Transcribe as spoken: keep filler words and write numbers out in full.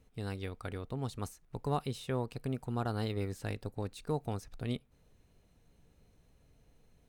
柳岡亮と申します。僕は一生お客に困らないウェブサイト構築をコンセプトに